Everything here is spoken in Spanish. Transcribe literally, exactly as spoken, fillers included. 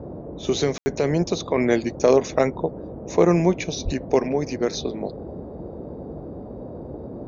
Sus enfrentamientos con el dictador Franco fueron muchos y por muy diversos motivos.